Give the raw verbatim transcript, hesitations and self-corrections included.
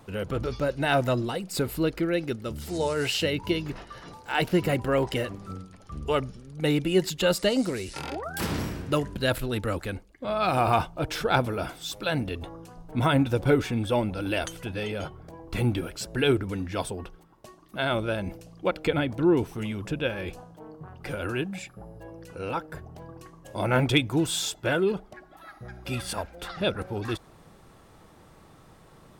But, but, but now the lights are flickering and the floor is shaking. I think I broke it. Or maybe it's just angry. Nope, definitely broken. Ah, a traveler. Splendid. Mind the potions on the left. They uh, tend to explode when jostled. Now then, what can I brew for you today? Courage? Luck? An anti-goose spell? Geese are terrible this